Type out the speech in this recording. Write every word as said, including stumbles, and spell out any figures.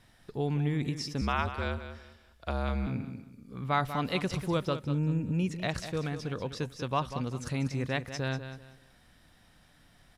om nu iets te maken um, waarvan ik het gevoel heb dat n- niet echt veel mensen erop zitten te wachten, omdat het geen directe